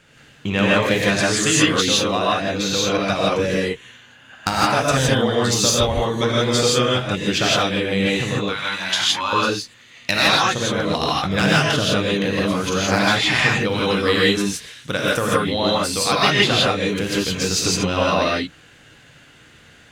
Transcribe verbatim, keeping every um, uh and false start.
You know, if it has a series of light and the holiday. I thought there were more support for Minnesota than the shot they made for the was. And I liked them a lot. I mean, I'm not just saying in the first round. I actually had to go with the Ravens, but at thirty-one. So I think Shot Davis has been as well. Like,